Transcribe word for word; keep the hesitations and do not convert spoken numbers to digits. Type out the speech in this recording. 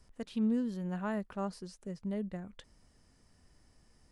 That he moves in the higher classes, there's no doubt.